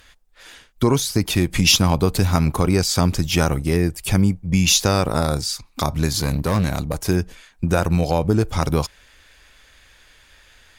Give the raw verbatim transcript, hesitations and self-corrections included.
درسته که پیشنهادات همکاری از سمت جراید کمی بیشتر از قبل زندانه، البته در مقابل پرداخت